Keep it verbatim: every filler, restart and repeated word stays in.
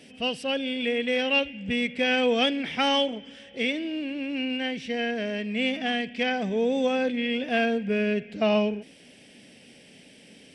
فصل لربك وانحر إن شانئك هو الأبتر.